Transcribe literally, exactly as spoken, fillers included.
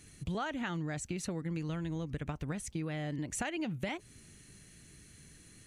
Bloodhound Rescue. So we're going to be learning a little bit about the rescue and an exciting event